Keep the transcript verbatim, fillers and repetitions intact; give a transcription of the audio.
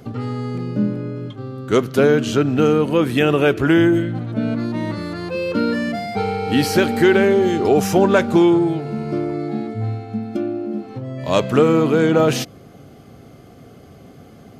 que peut-être je ne reviendrai plus. Il circulait au fond de la cour à pleurer la ch...